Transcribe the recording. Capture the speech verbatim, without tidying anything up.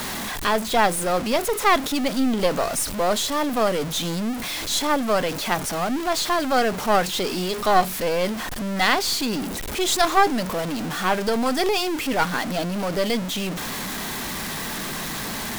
از جذابیت ترکیب این لباس با شلوار جین، شلوار کتان و شلوار پارچه‌ای غافل نشید. پیشنهاد میکنیم هر دو مدل این پیراهن، یعنی مدل جیب